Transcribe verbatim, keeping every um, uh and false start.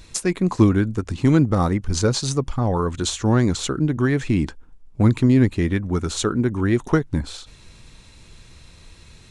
They concluded that the human body possesses the power of destroying a certain degree of heat when communicated with a certain degree of quickness.